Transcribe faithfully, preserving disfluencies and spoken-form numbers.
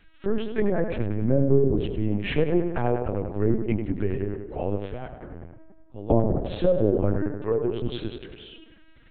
First thing I can remember was being shaken out of a great incubator called a factory, along with several hundred brothers and sisters.